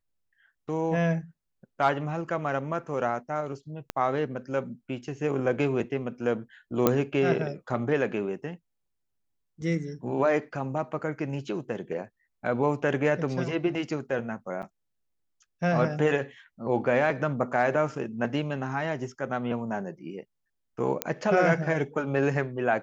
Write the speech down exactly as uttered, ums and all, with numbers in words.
तो हाँ। ताजमहल का मरम्मत हो रहा था और उसमें पावे मतलब पीछे से वो लगे हुए थे, मतलब लोहे के हाँ हाँ। खंभे लगे हुए थे। जी जी। वह एक खंभा पकड़ के नीचे उतर गया। अब वो उतर गया तो अच्छा। मुझे भी नीचे उतरना पड़ा। हाँ और हाँ। फिर वो गया एकदम बकायदा उस नदी में नहाया जिसका नाम यमुना नदी है। तो अच्छा हाँ लगा, हाँ। खैर कुल मिले मिला